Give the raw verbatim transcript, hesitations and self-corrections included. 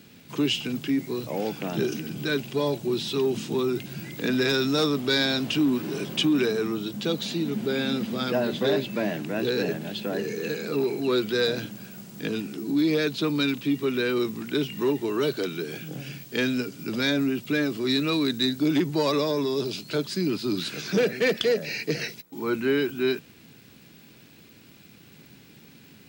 Christian people. All kinds. That, that park was so full. And they had another band, too, too there. It was a Tuxedo Band, if I'm mistaken. Brass band, brass uh, band, that's right. Uh, was there. And we had so many people there, we just broke a record there. Right. And the, the man we was playing for, you know we did good, he bought all of those tuxedo suits. Right. Well, there, there,